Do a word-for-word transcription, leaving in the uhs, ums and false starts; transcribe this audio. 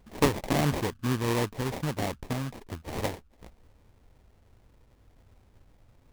Transit near the location of our point of